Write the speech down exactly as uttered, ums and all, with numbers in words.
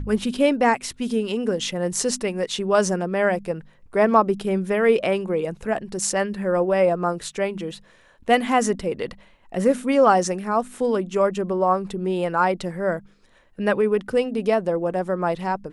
When she came back speaking English and insisting that she was an American, Grandma became very angry and threatened to send her away among strangers, then hesitated, as if realizing how fully Georgia belonged to me and I to her, and that we would cling together whatever might happen.